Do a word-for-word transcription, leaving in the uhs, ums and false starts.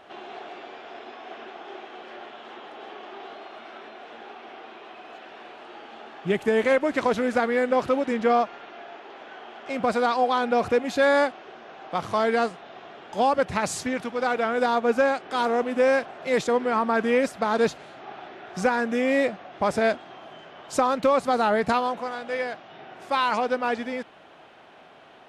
یک دقیقه بود که خودش روی زمین انداخته بود. اینجا این پاس در عمق انداخته میشه و خارج از قاب تصویر توپو در دهنه دروازه قرار میده. این اشتباه محمدی است. بعدش زندی، پاس سانتوس و ضربه تمام کننده فرهاد مجیدی.